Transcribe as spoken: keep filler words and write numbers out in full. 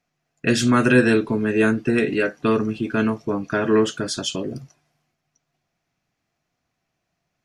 Es madre del comediante y actor mexicano Juan Carlos Casasola.